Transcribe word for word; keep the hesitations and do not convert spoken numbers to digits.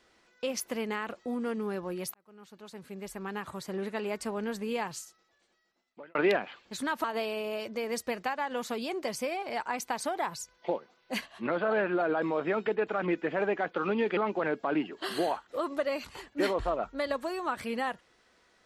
estrenar uno nuevo. Y está con nosotros en fin de semana José Luis Galiacho. Buenos días. Buenos días. Es una fa de, de despertar a los oyentes, ¿eh? A estas horas. Joder, no sabes la, la emoción que te transmite ser de Castronuño y que van con el palillo. ¡Buah! Hombre, ¡qué gozada! Me lo puedo imaginar.